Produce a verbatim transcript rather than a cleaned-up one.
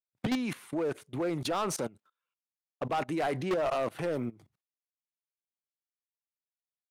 beef with Dwayne Johnson about the idea of him